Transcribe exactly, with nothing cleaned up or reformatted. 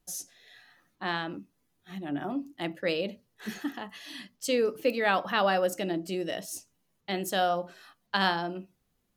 um, I don't know, I prayed to figure out how I was going to do this. And so um,